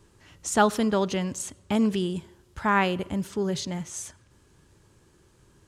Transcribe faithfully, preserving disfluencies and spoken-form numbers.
self-indulgence, envy, pride, and foolishness.